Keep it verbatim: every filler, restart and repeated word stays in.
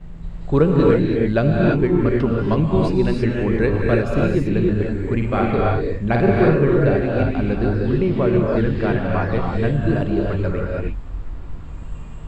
குரங்குகள், லங்கூர்கள் மற்றும் மங்கூஸ் இனங்கள் போன்ற பல சிறிய விலங்குகள் குறிப்பாக நகர்ப்புறங்களுக்கு அருகில் அல்லது உள்ளே வாழும் திறன் காரணமாக நன்கு அறியப்பட்டவை.